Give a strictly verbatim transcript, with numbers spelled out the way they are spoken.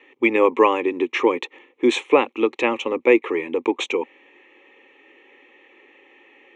We know a bride in Detroit whose flat looked out on a bakery and a bookstore.